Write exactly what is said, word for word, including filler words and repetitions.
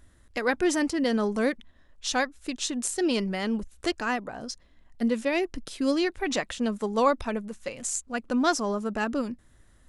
It represented an alert, sharp-featured simian man with thick eyebrows, and a very peculiar projection of the lower part of the face, like the muzzle of a baboon.